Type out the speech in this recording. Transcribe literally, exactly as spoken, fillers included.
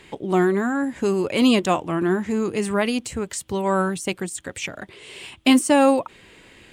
learner who, any adult learner who is ready to explore sacred scripture. And so